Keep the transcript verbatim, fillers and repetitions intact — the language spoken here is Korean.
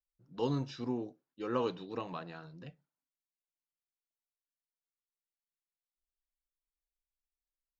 너는 주로 연락을 누구랑 많이 하는데?